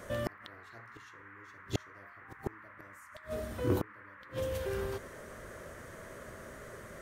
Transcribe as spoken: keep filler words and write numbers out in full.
সাদৃশ্য বৈসাদৃশ্য দেখাবো কোনটা বেস্ট কোনটা